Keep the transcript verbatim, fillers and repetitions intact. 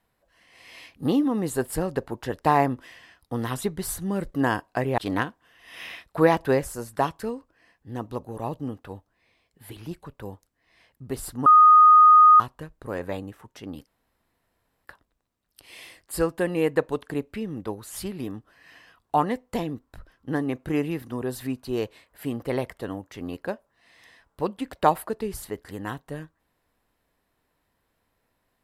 Ние имаме за цел да подчертаем онази безсмъртна Рятина, която е създател на благородното, великото, безсмъртната, проявени в ученика. Целта ни е да подкрепим, да усилим оня темп на непреривно развитие в интелекта на ученика под диктовката и светлината